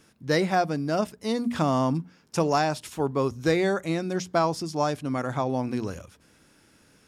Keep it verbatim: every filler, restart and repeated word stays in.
they have enough income to last for both their and their spouse's life, no matter how long they live.